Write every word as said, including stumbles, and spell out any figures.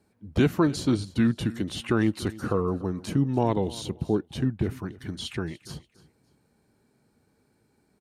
Differences due to constraints occur when two models support two different constraints.